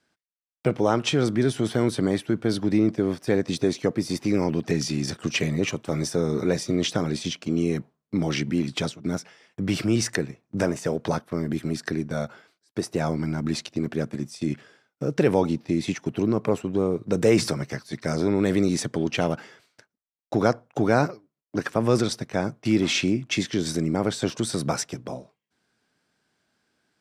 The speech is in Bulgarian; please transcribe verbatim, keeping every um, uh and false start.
Предполагам, че разбира се, освен от семейство и през годините в целият ти житейски опит си стигнал до тези заключения, защото това не са лесни неща, нали? Всички ние, може би, или част от нас, бихме искали да не се оплакваме, бихме искали да спестяваме на близките и на приятелите си тревогите и всичко трудно, а просто да, да действаме, както се казва, но не винаги се получава. Кога, кога, на каква възраст така ти реши, че искаш да се занимаваш също с баскетбол?